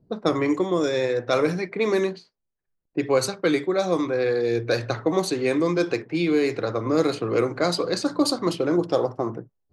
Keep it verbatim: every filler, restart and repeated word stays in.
pues, también como de, tal vez de crímenes, tipo esas películas donde te estás como siguiendo a un detective y tratando de resolver un caso. Esas cosas me suelen gustar bastante.